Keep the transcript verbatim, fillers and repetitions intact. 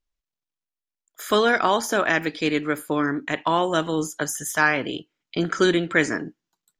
Fuller also advocated reform at all levels of society, including prison.